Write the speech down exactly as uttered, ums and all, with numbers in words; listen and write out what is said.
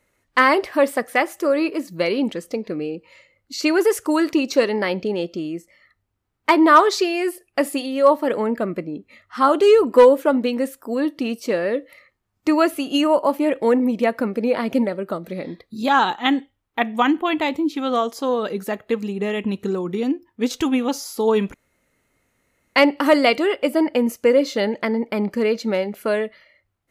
And her success story is very interesting to me. She was a school teacher in nineteen eighties. And now she is a C E O of her own company. How do you go from being a school teacher to a C E O of your own media company? I can never comprehend. Yeah, and at one point, I think she was also executive leader at Nickelodeon, which to me was so impressive. And her letter is an inspiration and an encouragement for